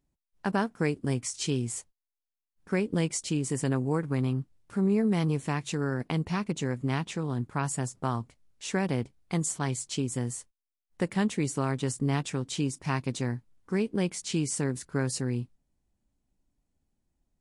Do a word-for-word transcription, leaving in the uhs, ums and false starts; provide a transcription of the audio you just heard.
About Great Lakes Cheese. Great Lakes Cheese is an award-winning, premier manufacturer and packager of natural and processed bulk, shredded, and sliced cheeses. The country's largest natural cheese packager, Great Lakes Cheese serves grocery,